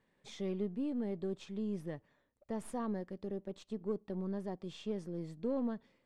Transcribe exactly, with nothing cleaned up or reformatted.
Наша любимая дочь Лиза, та самая, которая почти год тому назад исчезла из дома,